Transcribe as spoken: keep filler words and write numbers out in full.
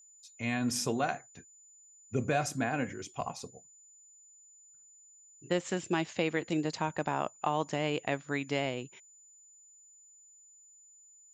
and select the best managers possible. This is my favorite thing to talk about all day, every day.